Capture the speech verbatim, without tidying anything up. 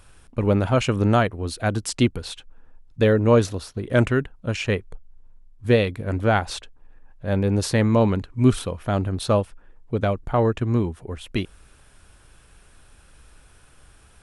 But when the hush of the night was at its deepest, there noiselessly entered a shape, vague and vast, and in the same moment Musso found himself without power to move or speak.